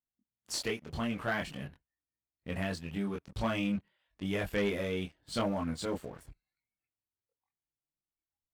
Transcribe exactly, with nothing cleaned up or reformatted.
state the plane crashed in. It has to do with the plane, the F A A, so on and so forth.